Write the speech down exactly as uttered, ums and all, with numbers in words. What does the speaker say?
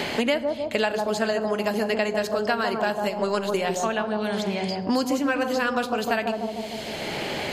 Mírez, que es la responsable de comunicación de Cáritas Cuenca. Mari Paz, muy buenos días. Hola, muy buenos días. Muchísimas gracias a ambas por estar aquí.